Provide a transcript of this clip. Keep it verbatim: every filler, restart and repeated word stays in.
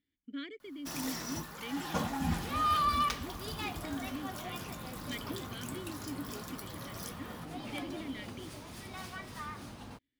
భారతదేశంలో రెండు మరియు బాబ్రీ మసీదు కూల్చివేత తర్వాత జరిగిన లాంటి